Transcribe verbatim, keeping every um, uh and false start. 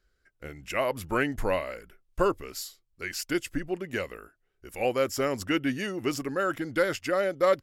And jobs bring pride. Purpose. They stitch people together. If all that sounds good to you, visit American Giant dot com.